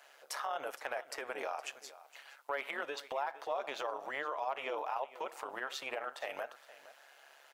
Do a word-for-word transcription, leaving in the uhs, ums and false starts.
a ton of connectivity options. Right here, this black plug is our rear audio output for rear seat entertainment.